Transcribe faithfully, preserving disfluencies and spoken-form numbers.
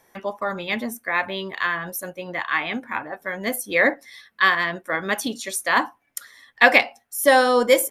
For me, I'm just grabbing um, something that I am proud of from this year um, from my teacher stuff. Okay, so this